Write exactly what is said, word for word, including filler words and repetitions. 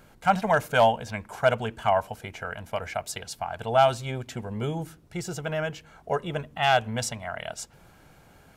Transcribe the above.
Content-aware fill is an incredibly powerful feature in Photoshop C S five. It allows you to remove pieces of an image or even add missing areas.